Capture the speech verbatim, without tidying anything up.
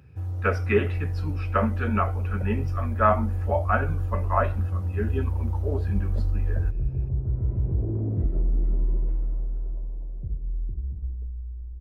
Das Geld hierzu stammte nach Unternehmensangaben vor allem von reichen Familien und Großindustriellen.